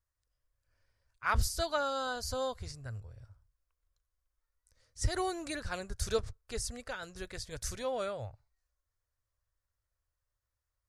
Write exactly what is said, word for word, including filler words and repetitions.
앞서가서 계신다는 거예요. 새로운 길을 가는데 두렵겠습니까? 안 두렵겠습니까? 두려워요.